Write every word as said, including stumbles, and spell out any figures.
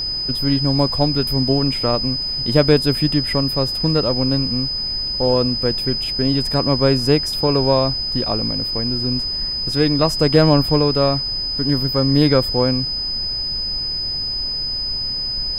Jetzt will ich nochmal komplett vom Boden starten. Ich habe jetzt auf YouTube schon fast hundert Abonnenten. Und bei Twitch bin ich jetzt gerade mal bei sechs Follower, die alle meine Freunde sind. Deswegen lasst da gerne mal ein Follow da. Würde mich auf jeden Fall mega freuen.